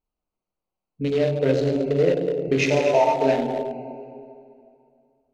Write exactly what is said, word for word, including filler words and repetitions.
near present-day Bishop Auckland.